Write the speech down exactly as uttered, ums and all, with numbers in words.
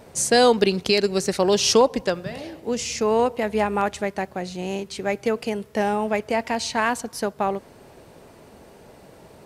São brinquedo que você falou, chopp também? O chopp, a Via Malte vai estar com a gente, vai ter o quentão, vai ter a cachaça do seu Paulo